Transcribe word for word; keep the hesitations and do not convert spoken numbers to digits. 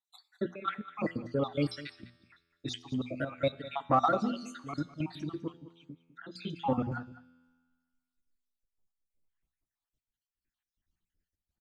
Realmente, estuda a base, mas a gente não foi assim,